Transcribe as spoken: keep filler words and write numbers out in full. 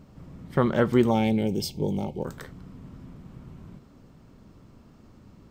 from every line or this will not work.